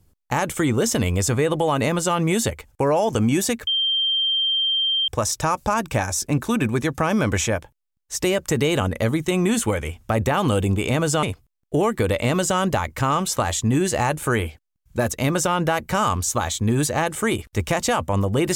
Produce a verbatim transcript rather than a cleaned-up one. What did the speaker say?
Ad-free listening is available on Amazon Music for all the music plus top podcasts included with your Prime membership. Stay up to date on everything newsworthy by downloading the Amazon or go to amazon.com slash news ad free. That's amazon.com slash news ad free to catch up on the latest